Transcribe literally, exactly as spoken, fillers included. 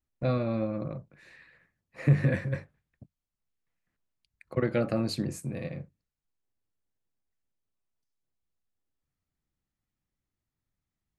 うん。これから楽しみですね。